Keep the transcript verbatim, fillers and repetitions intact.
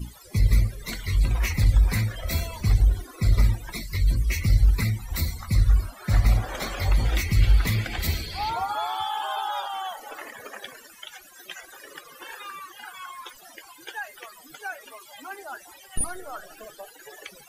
何がある？